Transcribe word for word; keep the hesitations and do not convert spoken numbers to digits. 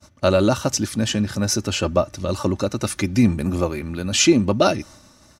על הלחץ לפני שנכנסת השבת ועל חלוקת התפקידים בין גברים לנשים בבית.